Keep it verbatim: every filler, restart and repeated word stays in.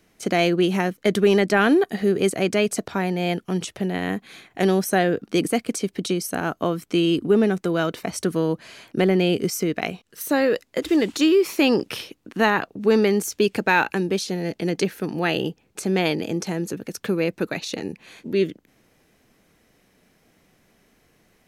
Today we have Edwina Dunn, who is a data pioneer and entrepreneur, and also the executive producer of the Women of the World Festival, Melanie Usube. So, Edwina, do you think that women speak about ambition in a different way to men in terms of its career progression? We've